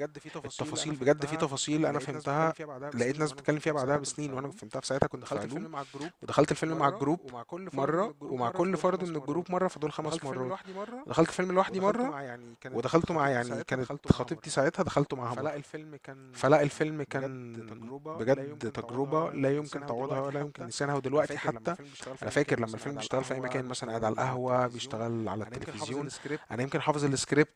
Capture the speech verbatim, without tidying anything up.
بجد في تفاصيل التفاصيل بجد في تفاصيل انا فهمتها، لقيت ناس بتتكلم فيها بعدها بسنين وانا فهمتها في ساعتها كنت في علوم، ودخلت الفيلم مع الجروب مره ومع كل فرد من الجروب مره، فدول خمس مرات. دخلت الفيلم لوحدي مره ودخلته مع يعني كانت خطيبتي ساعتها دخلته معاها. فلا الفيلم كان فلا الفيلم كان بجد تجربه لا يمكن تعوضها ولا يمكن نسيانها. ودلوقتي حتى انا فاكر لما الفيلم بيشتغل في اي مكان، مثلا قاعد على القهوه بيشتغل على التلفزيون، انا يمكن حافظ السكريبت